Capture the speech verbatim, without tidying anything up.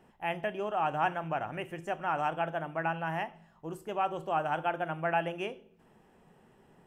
Enter your Aadhaar number, हमें फिर से अपना आधार कार्ड का नंबर डालना है और उसके बाद दोस्तों आधार कार्ड का नंबर डालेंगे।